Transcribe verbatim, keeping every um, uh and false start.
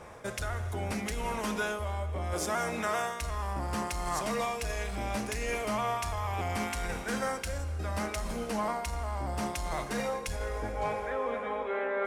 Estás conmigo, no te va a pasar nada. Solo déjate llevar. Nena, que tal la jugada.